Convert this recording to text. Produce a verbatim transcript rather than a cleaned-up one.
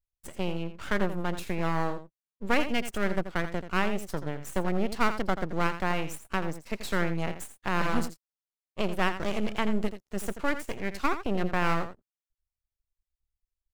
a part of Montreal right next door to the part that I used to live. So when you talked about the black ice, I was picturing it. Uh, exactly. And, and the, the supports that you're talking about,